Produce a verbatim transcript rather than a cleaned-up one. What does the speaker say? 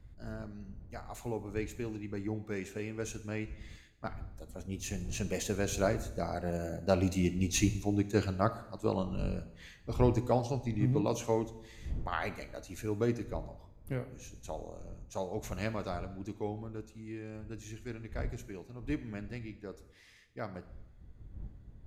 Um, ja, afgelopen week speelde hij bij Jong P S V een wedstrijd mee. Maar dat was niet zijn, zijn beste wedstrijd. Daar, uh, daar liet hij het niet zien, vond ik, tegen N A C. Had wel een, uh, een grote kans nog die hij op de lat schoot. Maar ik denk dat hij veel beter kan nog. Ja. Dus het zal, uh, het zal ook van hem uiteindelijk moeten komen dat hij, uh, dat hij zich weer in de kijker speelt. En op dit moment denk ik dat ja, met